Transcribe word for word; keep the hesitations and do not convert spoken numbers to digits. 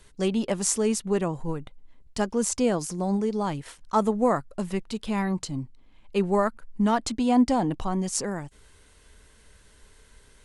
Lady Eversleigh's Widowhood, Douglas Dale's Lonely Life are the work of Victor Carrington, a work not to be undone upon this earth.